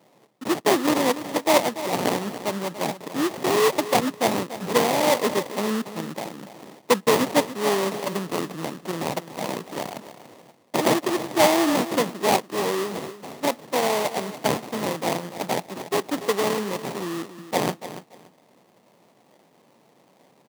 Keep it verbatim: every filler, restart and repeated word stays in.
Just a little snippet of James from your book. You say at some point there is its own kingdom, the basic rules of engagement do not apply here. And I think so much of what is helpful and fascinating about this book is the way in which he